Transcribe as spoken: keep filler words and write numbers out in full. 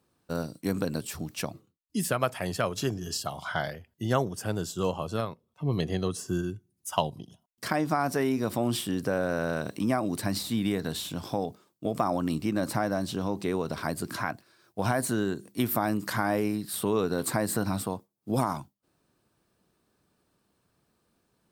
呃原本的初衷。一直要不要谈一下，我记得你的小孩营养午餐的时候，好像他们每天都吃糙米。开发这一个灃食的营养午餐系列的时候，我把我拟定的菜单之后给我的孩子看，我孩子一翻开所有的菜色，他说哇，